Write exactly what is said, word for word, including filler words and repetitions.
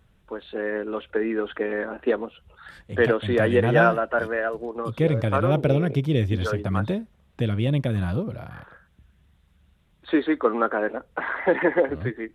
pues eh, los pedidos que hacíamos. Pero sí, ayer ya a la tarde algunos... Iker, encadenada, perdona, ¿qué quiere decir exactamente? ¿Te la habían encadenado? La... Sí, sí, con una cadena. Oh. Sí, sí.